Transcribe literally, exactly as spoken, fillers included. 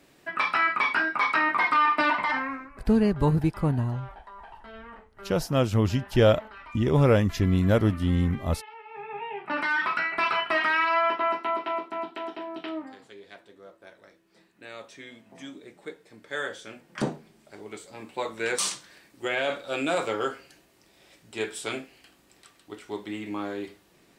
ktoré Boh vykonal. Čas nášho žitia je ohraničený narodením a to do a quick comparison, I will just unplug this, grab another Gibson, which will be my